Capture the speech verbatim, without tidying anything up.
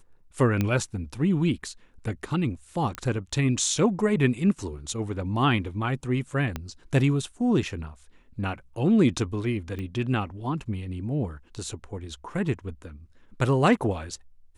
For in less than three weeks the cunning fox had obtained so great an influence over the mind of my three friends that he was foolish enough not only to believe that he did not want me any more to support his credit with them, but likewise